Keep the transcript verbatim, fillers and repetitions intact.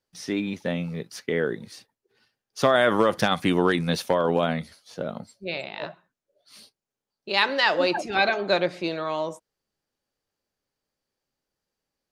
see thing that scaries. Sorry, I have a rough time people reading this far away. So yeah. Yeah, I'm that way too. I don't go to funerals.